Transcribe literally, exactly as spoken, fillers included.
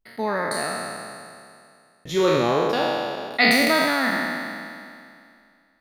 for... Uh... Did you like Naruto? I did like Naruto.